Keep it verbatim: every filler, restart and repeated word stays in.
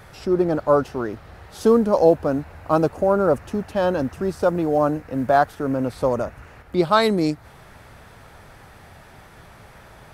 Shooting and Archery, soon to open on the corner of two ten and three seventy-one in Baxter, Minnesota. Behind me